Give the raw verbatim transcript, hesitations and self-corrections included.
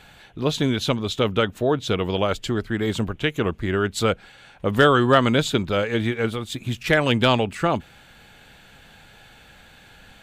listening to some of the stuff Doug Ford said over the last two or three days in particular, Peter, it's a, a very reminiscent, uh, as, as he's channeling Donald Trump.